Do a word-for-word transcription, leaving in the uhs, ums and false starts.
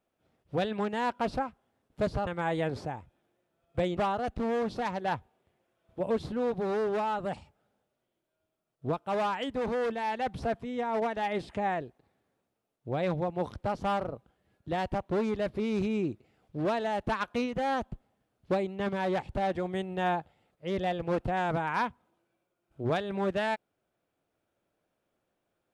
والمناقشة فصار ما ينساه، عبارته سهلة وأسلوبه واضح وقواعده لا لبس فيها ولا إشكال، وهو مختصر لا تطويل فيه ولا تعقيدات، وإنما يحتاج منا إلى المتابعة والمذاكرة.